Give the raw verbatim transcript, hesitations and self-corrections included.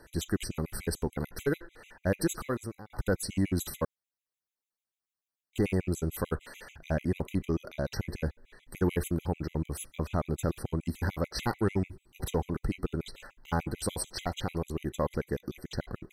description on Facebook and on Twitter. Uh, Discord is an app that's used for games and for uh, you know people uh, trying to get away from the humdrum of, of having a telephone. You can have a chat room with one hundred people in it, and there's also chat channels where you talk like a, like a chat room.